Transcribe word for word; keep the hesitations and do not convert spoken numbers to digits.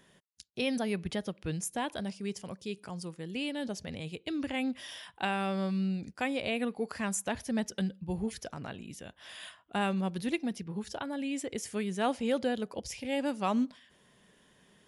Eén, dat je budget op punt staat en dat je weet van oké, okay, ik kan zoveel lenen, dat is mijn eigen inbreng. Um, kan je eigenlijk ook gaan starten met een behoefteanalyse. Um, wat bedoel ik met die behoefteanalyse? Is voor jezelf heel duidelijk opschrijven van